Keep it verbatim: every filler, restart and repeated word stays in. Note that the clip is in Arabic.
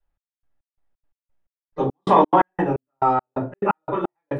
طب ما شاء الله يعني ده أنت لفيت على كل